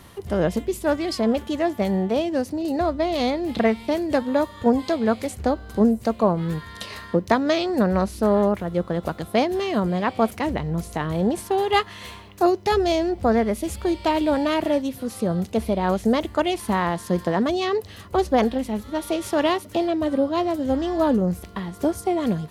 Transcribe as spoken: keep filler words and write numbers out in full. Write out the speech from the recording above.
Todos os episodios emitidos dende dos mil nove en recendoblog punto blogspot punto com ou tamén no noso Radio Colecoac F M, o Mega Podcast da nosa emisora, ou tamén podedes escoitalo na redifusión, que será os mércores ás oito da mañá, os venres ás dezaseis horas e na madrugada do domingo ao luns ás doce da noite.